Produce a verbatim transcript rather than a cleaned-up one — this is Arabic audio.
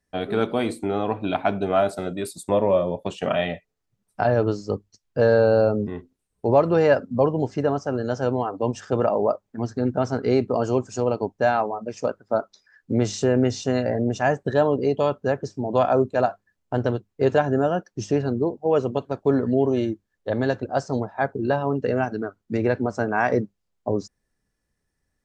آه، كده كويس ان انا اروح لحد معاه صناديق استثمار و- واخش معاه يعني. ايوه بالظبط. آم، مم. وبرضه هي برضه مفيده مثلا للناس اللي هم ما عندهمش خبره او وقت، مثلا انت مثلا ايه بتبقى مشغول في شغلك وبتاع وما عندكش وقت، فمش مش يعني مش عايز تغامر ايه تقعد تركز في الموضوع قوي كده، لا. فانت بت... ايه تريح دماغك، تشتري صندوق هو يظبط لك كل الامور، ي- يعمل لك الاسهم والحاجه كلها، وانت ايه مريح دماغك، بيجي لك مثلا عائد او